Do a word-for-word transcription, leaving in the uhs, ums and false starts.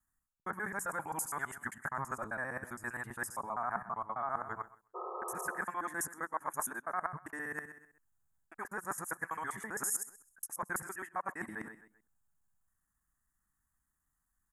Foi meio essa evolução minha, tipo, de carros elétricos, energia solar, blá blá blá. Essa tecnologia foi para facilitar, porque essa tecnologia só precisa de uma bateria.